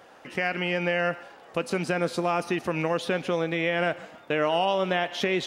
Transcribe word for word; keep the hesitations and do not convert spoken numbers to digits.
Academy in there. Put some Zenna Selassie from North Central Indiana. They're all in that chase.